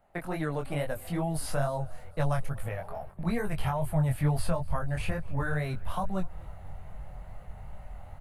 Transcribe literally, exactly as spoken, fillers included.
Typically, you're looking at a fuel cell electric vehicle. We are the California Fuel Cell Partnership. We're a public